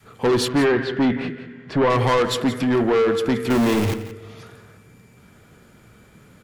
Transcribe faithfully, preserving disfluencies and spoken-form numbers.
Holy Spirit, speak to our hearts, speak through your word, speak through me.